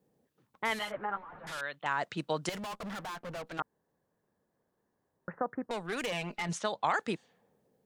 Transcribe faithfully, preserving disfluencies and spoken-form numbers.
And that it meant a lot to her that people did welcome her back with open arms. We're still people rooting and still are people